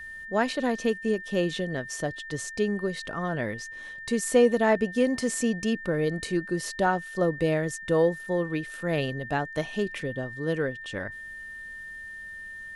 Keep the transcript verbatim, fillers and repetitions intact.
Why should I take the occasion of such distinguished honors to say that I begin to see deeper into Gustave Flaubert's doleful refrain about the hatred of literature?